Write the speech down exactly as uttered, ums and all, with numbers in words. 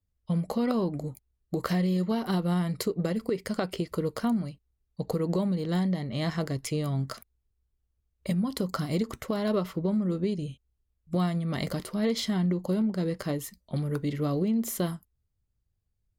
Omukoro ogu gukareebwa abantu barikuhika akakiikiro kamwe okuruga omuri London ey'ahagati yonka. Emotoka erikutwara abafubi omu Rubiri bwanyuma ekatwara eshanduuko y'omugabekazi omu Rubiri rwa Windsor.